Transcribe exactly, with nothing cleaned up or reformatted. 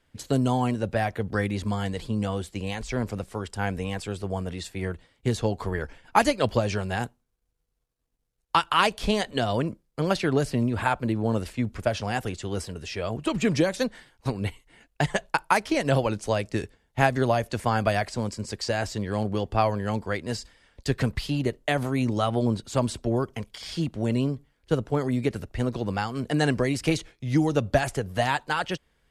It's the gnawing at the back of Brady's mind that he knows the answer, and for the first time, the answer is the one that he's feared his whole career. I take no pleasure in that. I, I can't know, and unless you're listening, you happen to be one of the few professional athletes who listen to the show. What's up, Jim Jackson? I can't know what it's like to have your life defined by excellence and success and your own willpower and your own greatness, to compete at every level in some sport and keep winning to the point where you get to the pinnacle of the mountain. And then in Brady's case, you're the best at that, not just